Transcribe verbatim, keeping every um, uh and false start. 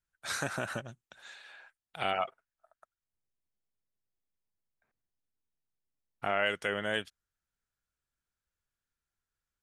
A, a ver, tengo una. dif-